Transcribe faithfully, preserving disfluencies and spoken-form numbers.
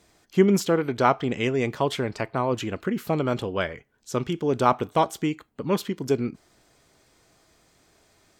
Humans started adopting alien culture and technology in a pretty fundamental way. Some people adopted ThoughtSpeak, but most people didn't.